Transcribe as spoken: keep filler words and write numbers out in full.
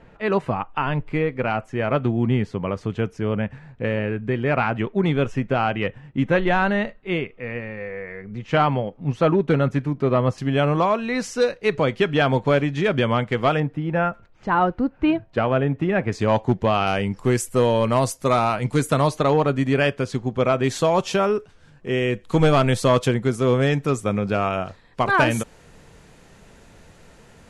e lo fa anche grazie a Raduni, insomma l'associazione eh, delle radio universitarie italiane, e eh, diciamo un saluto innanzitutto da Massimiliano Lollis, e poi chi abbiamo qua a regia? Abbiamo anche Valentina. Ciao a tutti. Ciao Valentina, che si occupa in, questo nostra, in questa nostra ora di diretta, si occuperà dei social. E come vanno i social in questo momento? Stanno già partendo. Ma